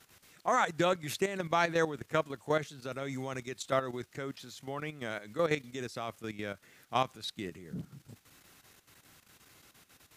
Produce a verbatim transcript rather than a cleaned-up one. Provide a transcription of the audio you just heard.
All right, Doug, you're standing by there with a couple of questions. I know you want to get started with Coach this morning. Uh, go ahead and get us off the uh, off the skid here.